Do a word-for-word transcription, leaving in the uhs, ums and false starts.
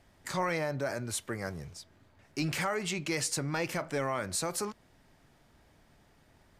coriander and the spring onions. Encourage your guests to make up their own. So it's a